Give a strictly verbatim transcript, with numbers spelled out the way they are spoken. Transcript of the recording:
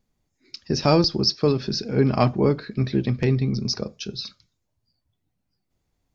His house was full of his own artwork, including paintings and sculptures.